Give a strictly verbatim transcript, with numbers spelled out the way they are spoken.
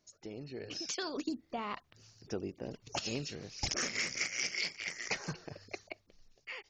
It's dangerous. Delete that. Delete that. It's dangerous.